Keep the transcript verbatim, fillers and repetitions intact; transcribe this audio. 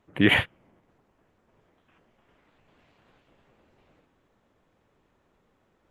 Tía,